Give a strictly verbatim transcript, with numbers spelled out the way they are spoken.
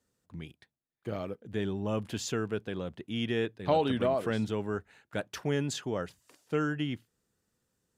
meat. Got it. They love to serve it. They love to eat it. They How love old to are your bring daughters? Friends over. I've got twins who are thirty,